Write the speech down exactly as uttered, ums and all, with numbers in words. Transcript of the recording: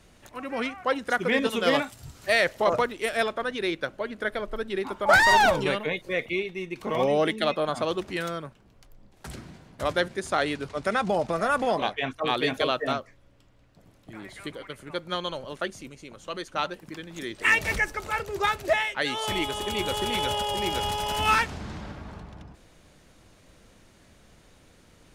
Onde eu morri? Pode entrar, subindo, que eu tô dentro dela. É, pode, pode, ela tá na direita. Pode entrar que ela tá na direita, tá na sala do piano. A gente vem aqui de, de Olha que ela tá na sala do piano. Ela deve ter saído. Plantando a bomba, plantando a bomba. Ali que ela tá. Isso, fica, fica. Não, não, não. Ela tá em cima, em cima. Sobe a escada e vira na direita. Ai, que escaparam do gato dele! Aí, se liga, se liga, se liga, se liga.